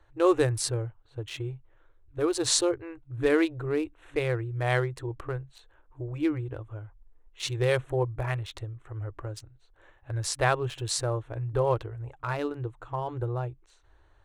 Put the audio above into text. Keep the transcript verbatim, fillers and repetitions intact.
"Know then, sir," said she, "there was a certain very great fairy married to a prince, who wearied of her. She therefore banished him from her presence, and established herself and daughter in the island of Calm Delights.